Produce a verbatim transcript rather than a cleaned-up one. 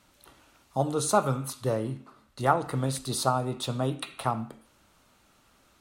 On the seventh day, the alchemist decided to make camp.